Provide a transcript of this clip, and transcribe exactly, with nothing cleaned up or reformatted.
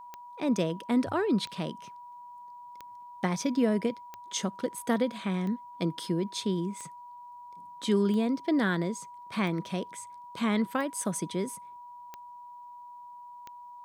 and egg and orange cake. Battered yogurt, chocolate-studded ham and cured cheese. Julienned bananas, pancakes, pan-fried sausages,